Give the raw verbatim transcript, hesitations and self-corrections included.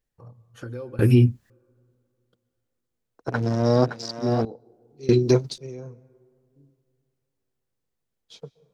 مش هجاوب اكيد. أكيد. آه اسمه إيه اللي فيها؟